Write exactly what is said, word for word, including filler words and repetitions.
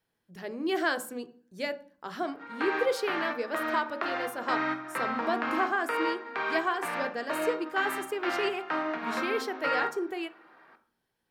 धन्यः अस्मि यत् अहम् ईदृशेन व्यवस्थापकेन सह सम्बद्धः अस्मि यः स्वदलस्य विकासस्य विषये विशेषतया चिन्तयति।